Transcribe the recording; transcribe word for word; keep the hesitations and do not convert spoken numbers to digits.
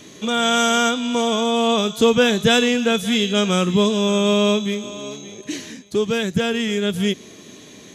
اما تو بهترین رفیقم اربابی، تو بهترین رفیق